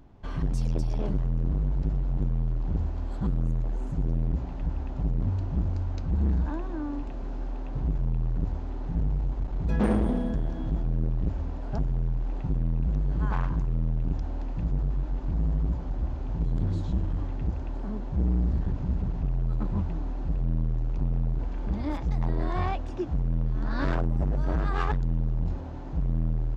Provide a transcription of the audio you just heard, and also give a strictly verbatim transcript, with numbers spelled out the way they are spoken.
Tim Tim.